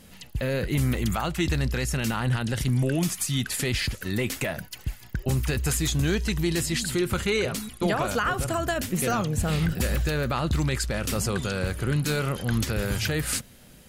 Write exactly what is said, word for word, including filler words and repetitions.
äh, im, im weltweiten Interesse eine einheitliche Mondzeit festlegen. Und äh, das ist nötig, weil es ist zu viel Verkehr. Oben, ja, es läuft oder? halt etwas genau. langsam. Der, der Weltraumexperte, also der Gründer und äh, Chef